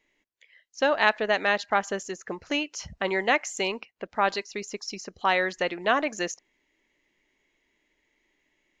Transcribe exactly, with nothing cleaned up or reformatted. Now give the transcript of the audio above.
So after that match process is complete, on your next sync, the Project three sixty suppliers that do not exist